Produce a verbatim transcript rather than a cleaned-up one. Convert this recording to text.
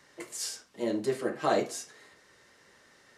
and different heights.